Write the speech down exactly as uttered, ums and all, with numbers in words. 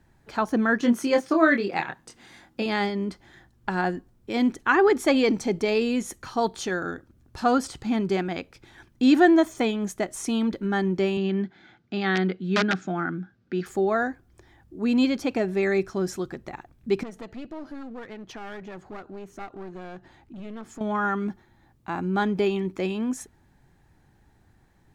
Health Emergency Authority Act. And uh, in, I would say in today's culture, post-pandemic, even the things that seemed mundane and uniform before, we need to take a very close look at that. Because the people who were in charge of what we thought were the uniform, uh, mundane things,